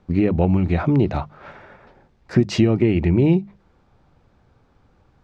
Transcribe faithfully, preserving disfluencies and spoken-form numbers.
위에 머물게 합니다. 그 지역의 이름이